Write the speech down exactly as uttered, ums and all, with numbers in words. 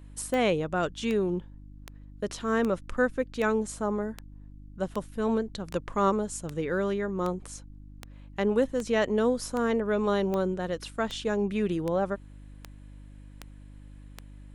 say about June, the time of perfect young summer, the fulfillment of the promise of the earlier months, and with as yet no sign to remind one that its fresh young beauty will ever